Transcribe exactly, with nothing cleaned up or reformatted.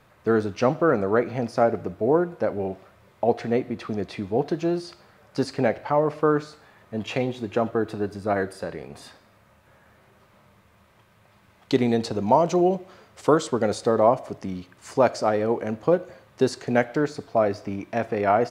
There is a jumper on the right-hand side of the board that will alternate between the two voltages, disconnect power first, and change the jumper to the desired settings. Getting into the module, first we're going to start off with the Flex I O input. This connector supplies the F A I